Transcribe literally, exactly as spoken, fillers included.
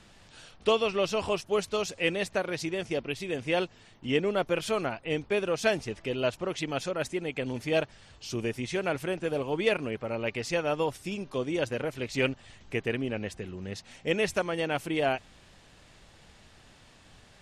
Todos los ojos puestos en esta residencia presidencial y en una persona, en Pedro Sánchez, que en las próximas horas tiene que anunciar su decisión al frente del Gobierno y para la que se ha dado cinco días de reflexión que terminan este lunes. En esta mañana fría